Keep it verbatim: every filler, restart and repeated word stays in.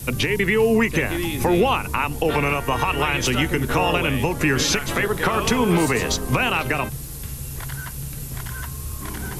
A J D V O weekend. For one, I'm opening up the hotline so you can call in and vote for your six favorite cartoon movies. Then I've got a